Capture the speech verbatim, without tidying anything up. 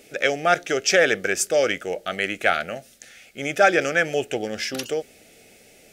È un marchio celebre, storico, americano. In Italia non è molto conosciuto.